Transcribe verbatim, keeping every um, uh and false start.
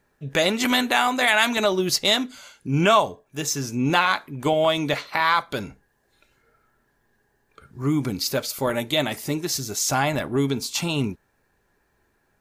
Benjamin down there and I'm going to lose him? No, this is not going to happen. But Reuben steps forward. And again, I think this is a sign that Reuben's chained.